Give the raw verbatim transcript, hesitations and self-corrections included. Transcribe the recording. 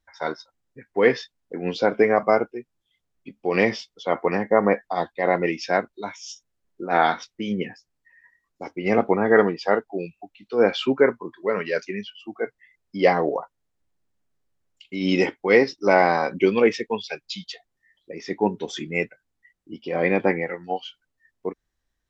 la salsa. Después, en un sartén aparte, y pones, o sea, pones a, carame- a caramelizar las, las piñas. Las piñas las pones a caramelizar con un poquito de azúcar, porque bueno, ya tienen su azúcar y agua. Y después, la, yo no la hice con salchicha, la hice con tocineta. Y qué vaina tan hermosa.